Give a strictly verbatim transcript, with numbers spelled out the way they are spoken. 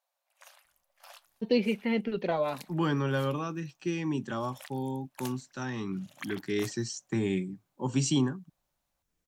¿Tú hiciste en tu trabajo? Bueno, la verdad es que mi trabajo consta en lo que es este oficina.